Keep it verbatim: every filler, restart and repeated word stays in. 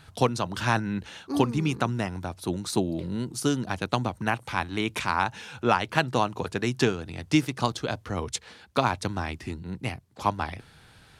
คนสำคัญคนที่มีตำแหน่งแบบสูงๆซึ่งอาจจะต้องแบบนัดผ่านเลขาหลายขั้นตอนกว่าจะได้เจอเนี่ย difficult to approach ก็อาจจะหมายถึงเนี่ยความหมาย